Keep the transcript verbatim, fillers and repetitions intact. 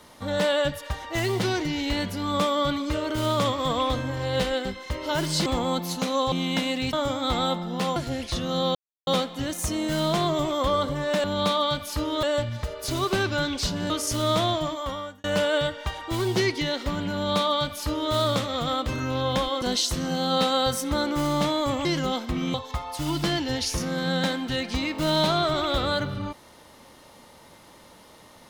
انگاری دنیا راه هرچی تو میری با جاده سیاه تو تو ببند چه ساده اون دیگه حالا تو ابرا دشت از منو راه می تو دلش زندگی برپا